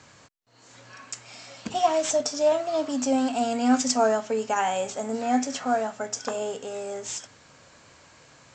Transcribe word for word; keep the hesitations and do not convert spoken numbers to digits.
Hey guys, so today I'm going to be doing a nail tutorial for you guys, and the nail tutorial for today is